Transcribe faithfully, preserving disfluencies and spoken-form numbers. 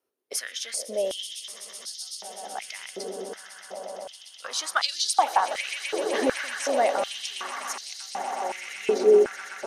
So it's just me and my dad. It was just my, it was just my family. So my aunt.